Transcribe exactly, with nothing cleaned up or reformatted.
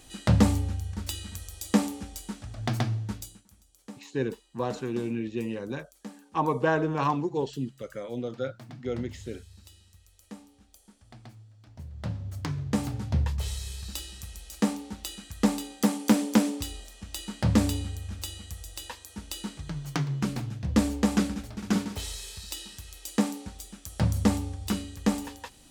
İsterim. Varsa öyle önereceğin yerler. Ama Berlin ve Hamburg olsun mutlaka. Onları da görmek isterim.